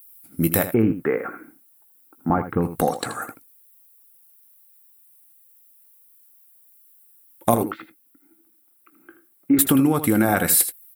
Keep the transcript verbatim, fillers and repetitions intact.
Mitä ei tee? Michael Porter. Aluksi. Istun nuotion ääressä